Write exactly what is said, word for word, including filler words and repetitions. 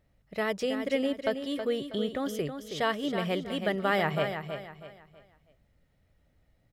राजेंद्र ने पकी हुई ईंटों से शाही महल भी बनवाया है।